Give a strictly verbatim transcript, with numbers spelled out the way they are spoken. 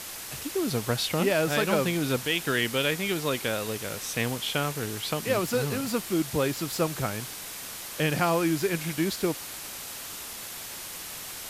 I think it was a restaurant. Yeah, it was I like don't a, think it was a bakery, but I think it was like a like a sandwich shop or something. Yeah, it was a it was a food place of some kind, and how he was introduced to a